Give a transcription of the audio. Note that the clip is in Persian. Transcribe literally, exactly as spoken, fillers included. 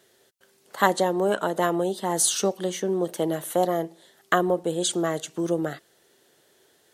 تجمع آدمایی که از شغلشون متنفرن اما بهش مجبور و محکوم.